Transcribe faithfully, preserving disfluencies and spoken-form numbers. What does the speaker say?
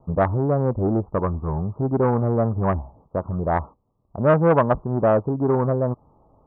한량의 데일리 수다 방송 슬기로운 한량 생활 시작합니다. 안녕하세요. 반갑습니다. 슬기로운 한량